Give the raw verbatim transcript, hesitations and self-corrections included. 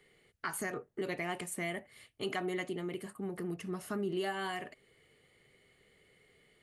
hacer lo que tenga que hacer. En cambio, en Latinoamérica es como que mucho más familiar.